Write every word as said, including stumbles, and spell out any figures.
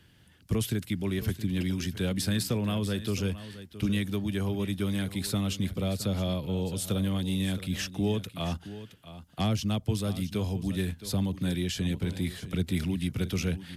prostriedky boli efektívne využité, aby sa nestalo naozaj to, že tu niekto bude hovoriť o nejakých sanačných prácach a o odstraňovaní nejakých škôd a až na pozadí toho bude samotné riešenie pre tých, pre tých ľudí, pretože